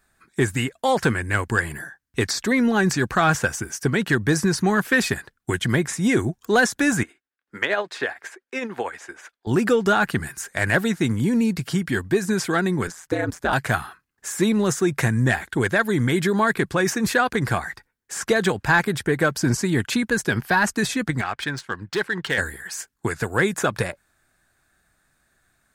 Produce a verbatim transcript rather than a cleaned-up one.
is the ultimate no-brainer. It streamlines your processes to make your business more efficient, which makes you less busy. Mail checks, invoices, legal documents, and everything you need to keep your business running with Stamps dot com. Seamlessly connect with every major marketplace and shopping cart. Schedule package pickups and see your cheapest and fastest shipping options from different carriers with rates up to